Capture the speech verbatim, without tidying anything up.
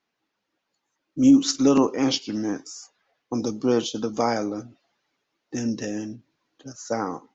Mutes little instruments on the bridge of the violin, then then the sound.